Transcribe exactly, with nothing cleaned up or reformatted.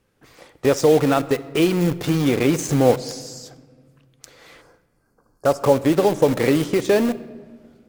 Der sogenannte Empirismus. Das kommt wiederum vom Griechischen